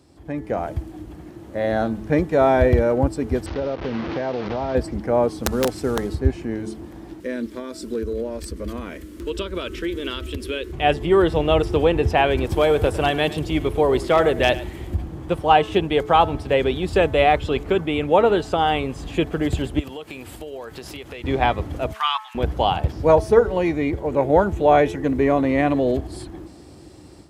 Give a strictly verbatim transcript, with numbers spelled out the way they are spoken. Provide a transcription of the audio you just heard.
Pink eye. And pink eye, uh, once it gets set up in cattle's eyes, can cause some real serious issues and possibly the loss of an eye. We'll talk about treatment options, but as viewers will notice, the wind is having its way with us, and I mentioned to you before we started that the flies shouldn't be a problem today, but you said they actually could be. And what other signs should producers be looking for to see if they do have a, a problem with flies? Well, certainly the, the horn flies are going to be on the animals